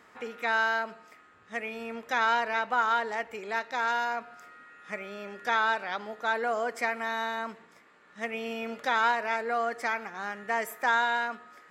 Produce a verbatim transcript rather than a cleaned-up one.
హ్రీంకారబాలతిలకా హ్రీంకారముఖలోచనా హ్రీంకారలోచనాందస్తా